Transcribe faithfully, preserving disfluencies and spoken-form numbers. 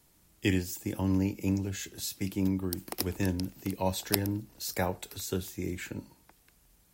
It is the only English-speaking group within the Austrian Scout Association.